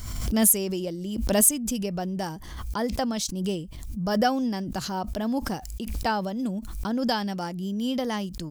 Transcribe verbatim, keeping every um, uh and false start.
ರತ್ನಸೇವೆಯಲ್ಲಿ ಪ್ರಸಿದ್ಧಿಗೆ ಬಂದ ಅಲ್ತಮಷ್‌ನಿಗೆ ಬದೌನ್‌ನಂತಹ ಪ್ರಮುಖ ಇಕ್ಟಾವನ್ನು ಅನುದಾನವಾಗಿ ನೀಡಲಾಯಿತು.